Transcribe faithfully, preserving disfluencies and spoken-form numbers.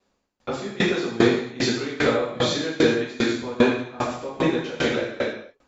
A few meters away is a grey car with serial damage to its bonnet half toppling the traffic light.